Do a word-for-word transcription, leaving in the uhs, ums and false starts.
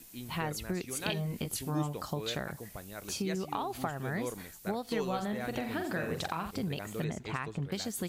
has roots in its rural culture. To all farmers, wolves are well known for their hunger, which often makes them attack and viciously